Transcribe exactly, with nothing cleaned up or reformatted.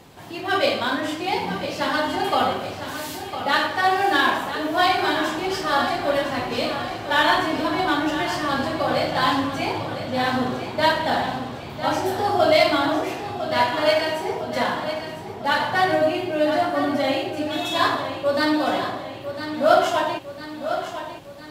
কিভাবে মানুষকে সাহায্য করে। ডাক্তার ও নার্স উভয় মানুষকে সাহায্য করে থাকে। তারা যেভাবে মানুষকে সাহায্য করে তা নিচে দেওয়া হচ্ছে। ডাক্তার অসুস্থ হলে মানুষ ডাক্তারের কাছে যায়। ডাক্তার রোগীর প্রয়োজন অনুযায়ী চিকিৎসা প্রদান করে। রোগ সঠিক